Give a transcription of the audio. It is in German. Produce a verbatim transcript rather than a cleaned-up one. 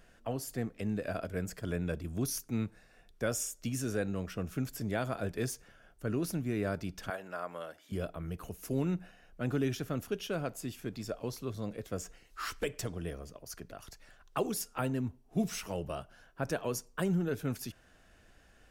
aus dem N D R Adventskalender. Die wussten, dass diese Sendung schon fünfzehn Jahre alt ist, verlosen wir ja die Teilnahme hier am Mikrofon. Mein Kollege Stefan Fritsche hat sich für diese Auslosung etwas Spektakuläres ausgedacht. Aus einem Hubschrauber hat er aus hundertfünfzig